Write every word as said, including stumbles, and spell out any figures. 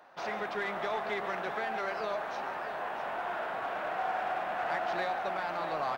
Between goalkeeper and defender it looked. Actually off the man on the line.